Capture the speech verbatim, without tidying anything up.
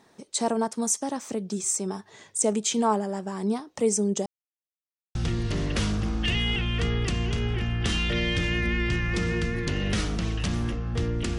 C'era un'atmosfera freddissima. Si avvicinò alla lavagna, prese un gelo.